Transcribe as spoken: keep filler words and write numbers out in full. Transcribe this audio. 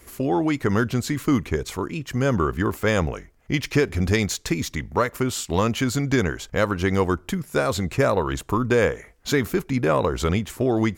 four-week emergency food kits for each member of your family. Each kit contains tasty breakfasts, lunches, and dinners, averaging over two thousand calories per day. Save fifty dollars on each four-week